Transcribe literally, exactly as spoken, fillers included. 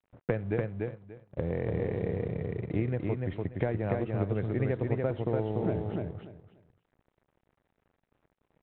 πέντε ε, είναι φωτιστικά για να δώσουμε το είναι για το φωτάκι στο...